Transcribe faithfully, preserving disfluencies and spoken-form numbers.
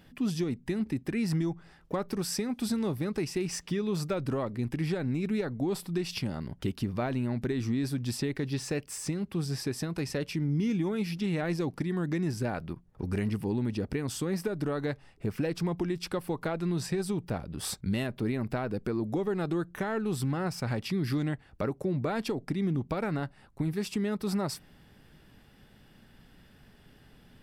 de oitenta e três mil, quatrocentos e noventa e seis quilos da droga entre janeiro e agosto deste ano, que equivalem a um prejuízo de cerca de setecentos e sessenta e sete milhões de reais ao crime organizado. O grande volume de apreensões da droga reflete uma política focada nos resultados, meta orientada pelo governador Carlos Massa Ratinho Júnior para o combate ao crime no Paraná, com investimentos nas